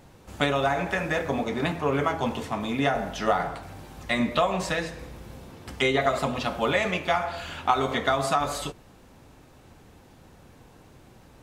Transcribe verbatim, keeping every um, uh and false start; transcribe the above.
pero da a entender como que tienes problemas con tu familia drag. Entonces, ella causa mucha polémica, a lo que causa... Su